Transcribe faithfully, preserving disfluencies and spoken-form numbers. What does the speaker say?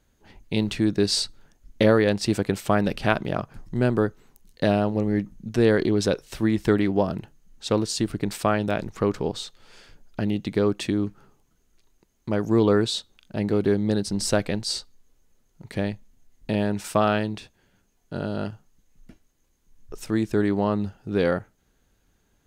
into this area and see if I can find that cat meow. Remember, uh, when we were there, it was at three thirty-one. So let's see if we can find that in Pro Tools. I need to go to my rulers and go to minutes and seconds, okay, and find uh, three thirty-one there.